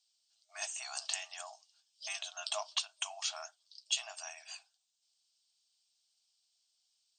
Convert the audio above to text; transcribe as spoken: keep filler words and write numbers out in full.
Matthew and Daniel, and an adopted daughter, Genevieve.